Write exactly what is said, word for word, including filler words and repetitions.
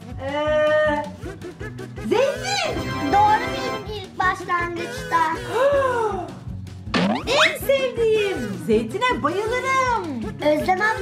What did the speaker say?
Ee, zeytin. Doğru bilgi ilk başlangıçta. En sevdiğim. Zeytine bayılırım. Özlem abla